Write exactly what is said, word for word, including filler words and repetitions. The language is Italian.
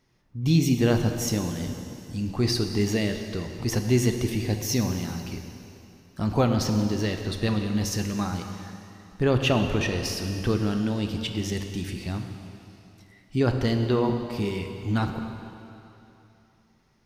disidratazione in questo deserto, questa desertificazione anche. Ancora non siamo un deserto, speriamo di non esserlo mai, però c'è un processo intorno a noi che ci desertifica. Io attendo che un'acqua